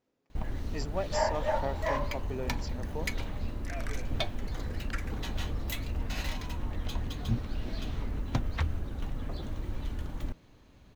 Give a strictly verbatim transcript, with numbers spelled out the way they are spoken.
Is white soft paraffin popular in Singapore?